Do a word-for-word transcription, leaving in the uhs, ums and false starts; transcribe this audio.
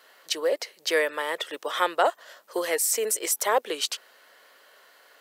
Duet Jeremiah Tulipohamba, who has since established